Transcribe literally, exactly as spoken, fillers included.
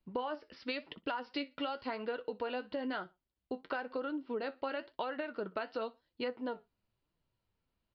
boss Swift plastic cloth हँगर उपलब्ध ना, उपकार करून फुडें परत ऑर्डर करपाचो यत्न